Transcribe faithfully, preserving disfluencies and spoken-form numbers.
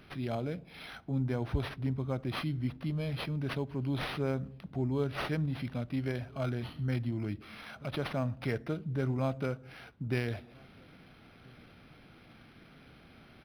industriale, unde au fost, din păcate, și victime și unde s-au produs poluări semnificative ale mediului. Această anchetă, derulată de